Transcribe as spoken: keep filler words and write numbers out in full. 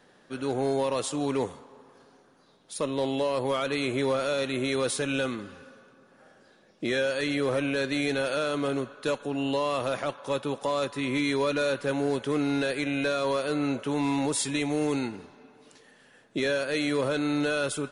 عبده ورسوله صلى الله عليه وآله وسلم. يا أيها الذين آمنوا اتقوا الله حق تقاته ولا تموتن إلا وأنتم مسلمون. يا أيها الناس